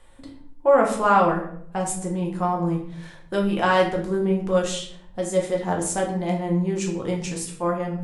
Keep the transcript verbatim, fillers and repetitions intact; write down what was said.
"Or a flower?" asked Denis calmly, though he eyed the blooming bush as if it had a sudden and unusual interest for him.